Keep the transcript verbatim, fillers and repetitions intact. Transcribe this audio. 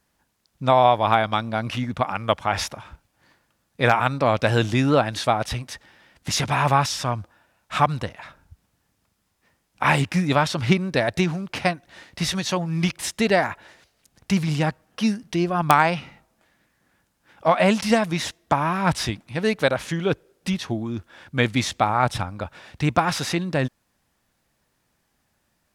Nå, hvor har jeg mange gange kigget på andre præster. Eller andre, der havde lederansvar og tænkt, hvis jeg bare var som ham der. Ej, gid, jeg var som hende der. Det hun kan, det er simpelthen så unikt. Det der, det vil jeg gid, det var mig. Og alle de der hvis bare ting. Jeg ved ikke, hvad der fylder dit hoved med hvis bare tanker. Det er bare så sjældent, der